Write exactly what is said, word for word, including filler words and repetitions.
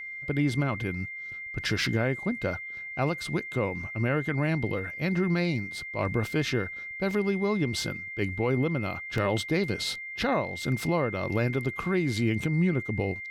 Japanese Mountain, Patricia Giaquinta, Alex Whitcomb, American Rambler, Andrew Maines, Barbara Fisher, Beverly Williamson, Big Boy Limina, Charles Davis. Charles, in Florida, land of the crazy and communicable.